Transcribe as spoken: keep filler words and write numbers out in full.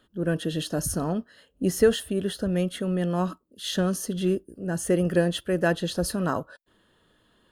durante a gestação, e seus filhos também tinham menor chance de nascerem grandes para a idade gestacional.